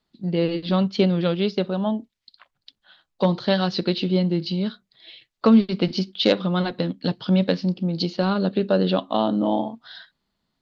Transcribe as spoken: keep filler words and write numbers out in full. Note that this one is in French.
les gens tiennent aujourd'hui. C'est vraiment contraire à ce que tu viens de dire. Comme je t'ai dit, tu es vraiment la, pe- la première personne qui me dit ça. La plupart des gens, oh non.